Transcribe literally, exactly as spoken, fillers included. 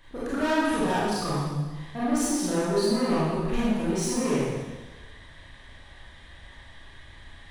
But the ground for that was gone, and Missus Lowe was no longer painfully severe.